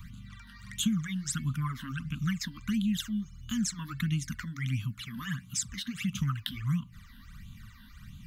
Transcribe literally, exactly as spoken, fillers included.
Two rings that we'll go over a little bit later what they're used for, and some other goodies that can really help you out, especially if you're trying to gear up.